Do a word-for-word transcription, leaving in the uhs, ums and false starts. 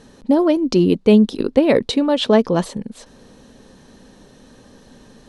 No, indeed, thank you. They are too much like lessons.